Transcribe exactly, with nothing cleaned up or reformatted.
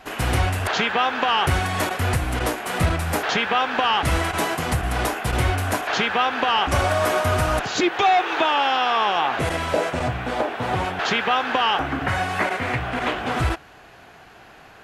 Chibamba. Chibamba. Chibamba. Chibamba. Chibamba.